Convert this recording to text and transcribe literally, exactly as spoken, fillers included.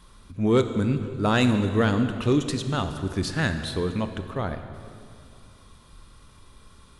The workman, lying on the ground, closed his mouth with his hand so as not to cry.